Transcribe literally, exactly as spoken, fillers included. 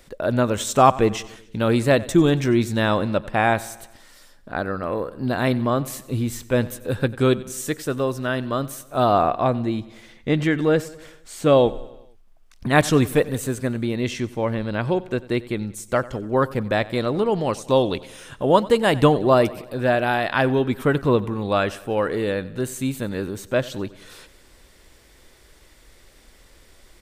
another stoppage. You know, he's had two injuries now in the past, I don't know, nine months. He spent a good six of those nine months uh, on the injured list. So naturally, fitness is going to be an issue for him, and I hope that they can start to work him back in a little more slowly. Uh, one thing I don't like that I, I will be critical of Bruno Lage for uh, this season is especially